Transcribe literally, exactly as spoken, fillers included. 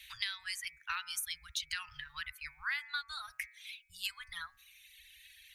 know is obviously what you don't know. And if you read my book, you would know.